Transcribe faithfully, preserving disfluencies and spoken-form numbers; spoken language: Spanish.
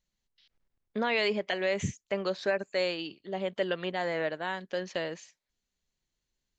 No, yo dije, tal vez tengo suerte y la gente lo mira de verdad, entonces